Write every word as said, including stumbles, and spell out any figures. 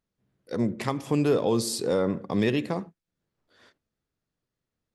Ähm, Kampfhunde aus ähm, Amerika.